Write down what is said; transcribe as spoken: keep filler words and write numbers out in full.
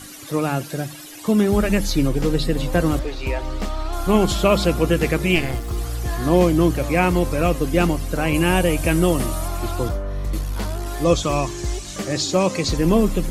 l'altra, come un ragazzino che dovesse recitare una poesia. Non so se potete capire. Noi non capiamo, però dobbiamo trainare i cannoni, rispose. Lo so, e so che siete molto